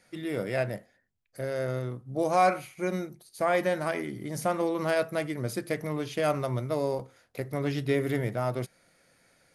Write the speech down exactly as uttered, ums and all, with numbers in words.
biliyor. Yani e, buharın sahiden hay, insanoğlunun hayatına girmesi teknoloji şey anlamında o teknoloji devrimi daha doğrusu